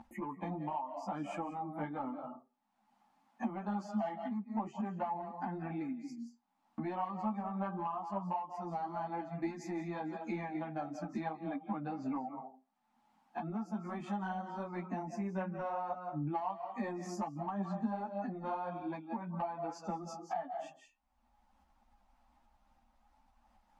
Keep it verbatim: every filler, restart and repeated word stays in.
floating box as shown in figure, if it is slightly pushed down and released, we are also given that mass of box is m and its base area is A and the density of liquid is rho. In this situation, as we can see that the block is submerged in the liquid by distance h.